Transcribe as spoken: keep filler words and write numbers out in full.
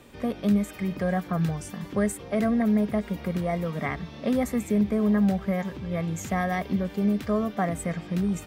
en escritora famosa, pues era una meta que quería lograr. Ella se siente una mujer realizada y lo tiene todo para ser feliz.